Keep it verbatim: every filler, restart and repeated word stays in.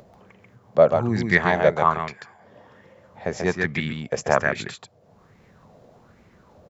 but who is behind the account has yet to be established.